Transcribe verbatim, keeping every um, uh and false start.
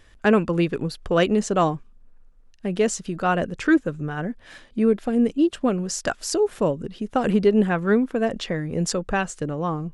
I don't believe it was politeness at all. I guess if you got at the truth of the matter, you would find that each one was stuffed so full that he thought he didn't have room for that cherry, and so passed it along.